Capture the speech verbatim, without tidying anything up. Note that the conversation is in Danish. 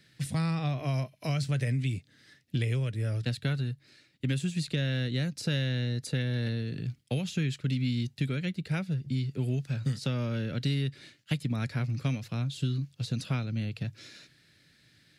fra, og, og, og også hvordan vi laver det. Lad os gøre det. Jamen, jeg synes, vi skal ja, tage, tage oversøsk, fordi vi dykker ikke rigtig kaffe i Europa. Mm. Så, og det er rigtig meget, kaffen kommer fra Syd- og Centralamerika.